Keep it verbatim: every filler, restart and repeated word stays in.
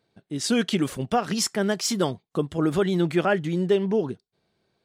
Et ceux qui le font pas risquent un accident, comme pour le vol inaugural du Hindenburg.